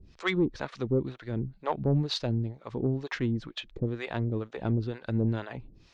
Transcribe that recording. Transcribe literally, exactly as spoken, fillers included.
Three weeks after the work was begun, not one was standing of all the trees which had covered the angle of the Amazon and the Nanay.